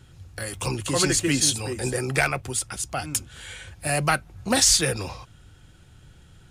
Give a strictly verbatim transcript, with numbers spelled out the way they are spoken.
uh, communication, communication space, space. No, and then Ghana Post as part. Mm. Uh, but Mestre no.